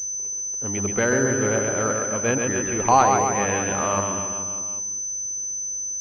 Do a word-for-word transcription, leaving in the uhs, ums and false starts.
I mean, the barriers are, are, of entry are too high, and um,